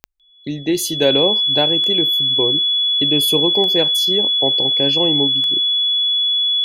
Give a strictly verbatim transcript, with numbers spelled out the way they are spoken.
Il décide alors d'arrêter le football et de se reconvertir en tant qu'agent immobilier.